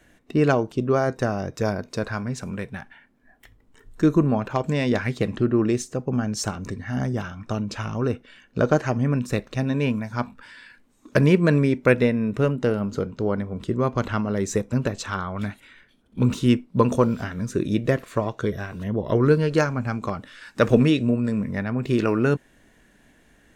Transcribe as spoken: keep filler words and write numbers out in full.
ที่เราคิดว่าจะจะจะทำให้สำเร็จนะคือคุณหมอท็อปเนี่ยอยากให้เขียน to do list ก็ประมาณ สามถึงห้า อย่างตอนเช้าเลยแล้วก็ทำให้มันเสร็จแค่นั้นเองนะครับอันนี้มันมีประเด็นเพิ่มเติมส่วนตัวเนี่ยผมคิดว่าพอทำอะไรเสร็จตั้งแต่เช้านะบางทีบางคนอ่านหนังสือ Eat That Frog เคยอ่านไหมบอกเอาเรื่องยากๆมาทำก่อนแต่ผมมีอีกมุมนึงเหมือนกันนะบางทีเราเริ่ม